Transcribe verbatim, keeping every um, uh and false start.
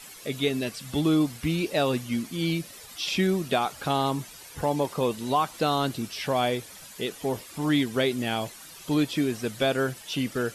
Again, that's Blue, B L U E, chew dot com. Promo code LOCKEDON to try it for free right now. Blue Chew is the better, cheaper,